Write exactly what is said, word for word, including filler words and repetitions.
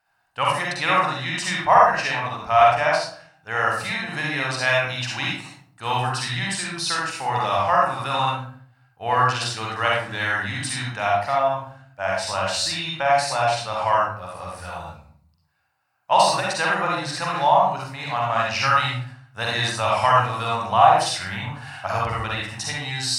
Don't forget to get over to the YouTube partner channel of the podcast. There are a few new videos added each week. Go over to YouTube, search for The Heart of a Villain, or just go directly there, youtube.com backslash C backslash The Heart of a Villain. Also, thanks to everybody who's coming along with me on my journey that is the Heart of a Villain live stream. I hope everybody continues